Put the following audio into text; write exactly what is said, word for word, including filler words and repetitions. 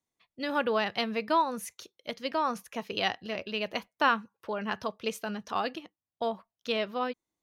Nu har då en vegansk, ett veganskt café legat etta på den här topplistan ett tag. Och vad